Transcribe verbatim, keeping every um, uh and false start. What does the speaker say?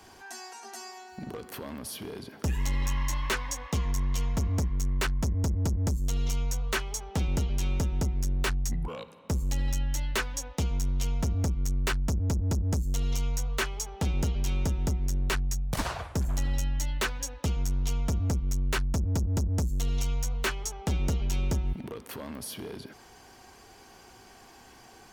Братва на связи. Брат. Братва на связи.